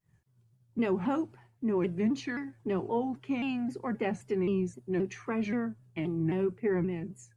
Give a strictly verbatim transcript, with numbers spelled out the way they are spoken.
No hope, no adventure, no old kings or destinies, no treasure, and no pyramids.